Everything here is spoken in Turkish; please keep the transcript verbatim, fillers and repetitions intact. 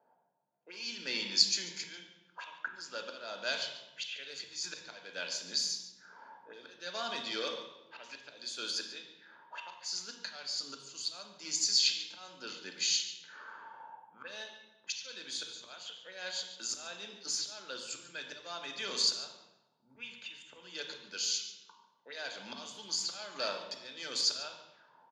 Eğilmeyiniz çünkü hakkınızla beraber şerefinizi de kaybedersiniz. Ve devam ediyor Hazreti Ali sözleri. Haksızlık karşısında susan dilsiz şeytandır demiş. Ve şöyle bir söz var. Eğer zalim ısrarla zulme devam ediyorsa bil ki sonu yakındır. Eğer mazlum ısrarla direniyorsa